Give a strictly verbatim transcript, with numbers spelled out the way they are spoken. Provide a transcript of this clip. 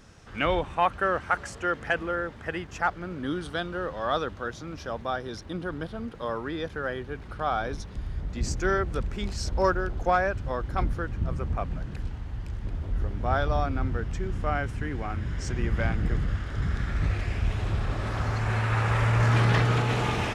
No hawker, huckster, peddler, petty chapman, news vendor, or other person shall by his intermittent or reiterated cries disturb the peace, order, quiet, or comfort of the public. From bylaw number two five three one, City of Vancouver.